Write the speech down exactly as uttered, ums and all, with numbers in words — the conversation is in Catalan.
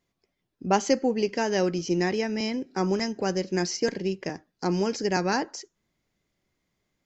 Va ser publicada originàriament amb una enquadernació rica, amb molts gravats,